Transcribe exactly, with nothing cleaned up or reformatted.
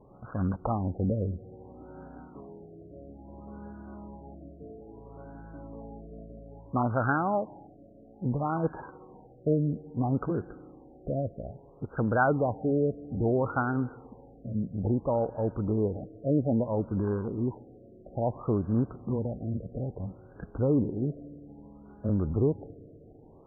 from the song today. Mijn verhaal draait om mijn club, Perfect. Ik gebruik daarvoor doorgaans een drietal open deuren. Een van de open deuren is, gras groeit niet door er een te trekken. De tweede is, onder druk